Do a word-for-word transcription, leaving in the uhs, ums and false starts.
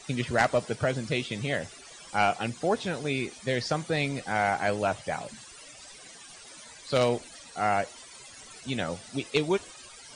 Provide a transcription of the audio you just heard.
can just wrap up the presentation here. Uh, unfortunately, there's something uh, I left out. So, uh, you know, we, it would